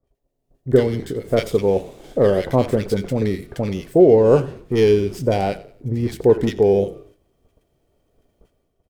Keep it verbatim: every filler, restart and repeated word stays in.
going to a festival or a conference in twenty twenty-four is that these poor people